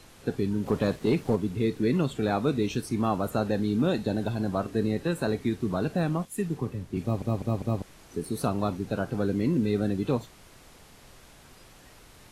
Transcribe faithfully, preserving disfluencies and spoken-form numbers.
පෙන්නුම් කොට ඇත්තේ කොවිඩ් හේතුවෙන් ඕස්ට්‍රේලියාව දේශ සීමා වසා දැමීම ජනගහන වර්ධනයට සැලකිය යුතු බලපෑමක් සිදු කොට ඇති බව සෙසු සංවර්ධිත රටවල මෙන් මේ වන විට